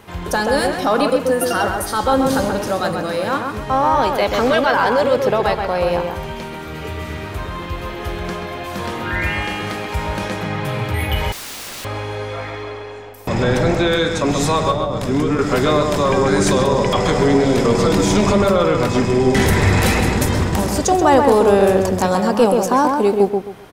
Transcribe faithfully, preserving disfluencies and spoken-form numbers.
장은 별이 붙은 사 번 방으로 들어가는 거예요. 어, 이제 박물관 안으로 들어갈 거예요. 네, 현재 잠수사가 유물을 발견했다고 해서 앞에 보이는 이런 수중 카메라를 가지고 어, 수중 발굴을 담당한 학예용사 그리고